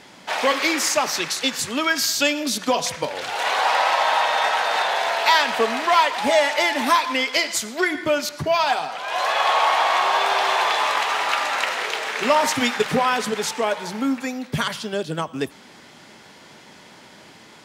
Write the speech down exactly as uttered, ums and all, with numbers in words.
From East Sussex, it's Lewis Sings Gospel. And from right here in Hackney, it's Reaper's Choir. Last week, the choirs were described as moving, passionate, and uplifting.